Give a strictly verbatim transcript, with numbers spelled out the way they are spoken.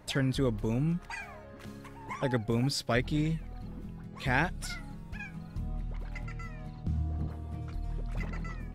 turn into a boom. Like a boom spiky cat.